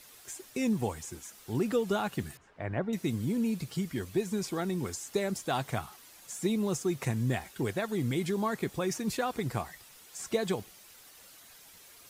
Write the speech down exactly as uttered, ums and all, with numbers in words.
invoices, legal documents, and everything you need to keep your business running with Stamps dot com. Seamlessly connect with every major marketplace and shopping cart. Schedule